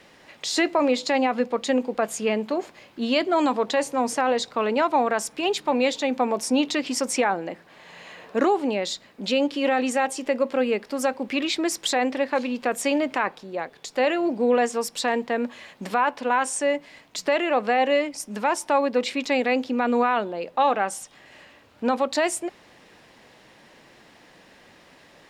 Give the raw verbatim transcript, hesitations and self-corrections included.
trzy pomieszczenia wypoczynku pacjentów i jedną nowoczesną salę szkoleniową oraz pięć pomieszczeń pomocniczych i socjalnych. Również dzięki realizacji tego projektu zakupiliśmy sprzęt rehabilitacyjny taki jak cztery ugule z osprzętem, dwa atlasy, cztery rowery, dwa stoły do ćwiczeń ręki manualnej oraz nowoczesny